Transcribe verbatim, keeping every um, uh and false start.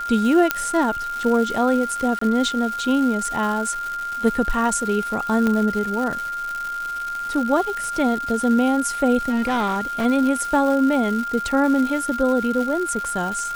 Do you accept George Eliot's definition of genius as the capacity for unlimited work? To what extent does a man's faith in God and in his fellow men determine his ability to win success?